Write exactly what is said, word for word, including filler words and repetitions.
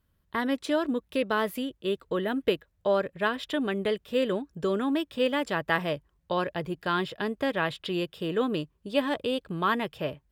Amateur मुक्केबाजी एक Olympic और राष्ट्रमंडल खेलों दोनों में खेला जाता है और अधिकांश अंतर्राष्ट्रीय खेलों में यह एक मानक है।